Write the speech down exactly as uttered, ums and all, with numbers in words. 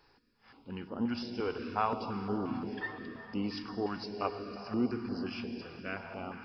and you've understood how to move these chords up through the positions and back down